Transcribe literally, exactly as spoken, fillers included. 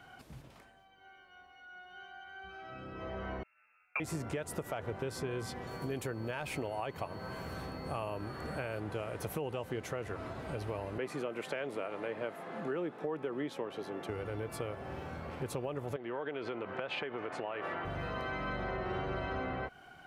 Macy's gets the fact that this is an international icon, um, and uh, it's a Philadelphia treasure as well. And Macy's understands that, and they have really poured their resources into it, and it's a, it's a wonderful thing. The organ is in the best shape of its life.